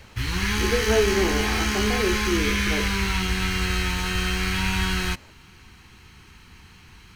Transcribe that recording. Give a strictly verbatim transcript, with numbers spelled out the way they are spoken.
This is why, you know, sometimes you see like